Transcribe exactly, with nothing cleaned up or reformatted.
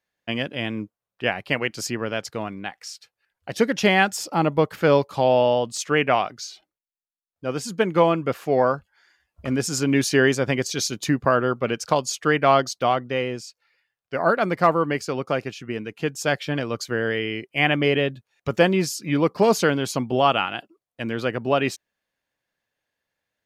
it. And yeah, I can't wait to see where that's going next. I took a chance on a book, Phil, called Stray Dogs. Now, this has been going before, and this is a new series. I think it's just a two-parter, but it's called Stray Dogs, Dog Days. The art on the cover makes it look like it should be in the kids section. It looks very animated, but then you, you look closer and there's some blood on it. And there's like a bloody